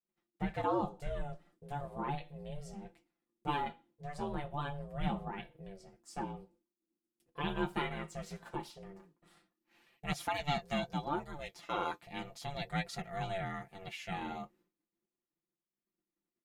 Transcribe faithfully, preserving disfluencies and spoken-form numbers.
They could all do the right music, but there's only one real right music, so I don't know if that answers your question or not. And it's funny that the, the longer we talk, and something like Greg said earlier in the show,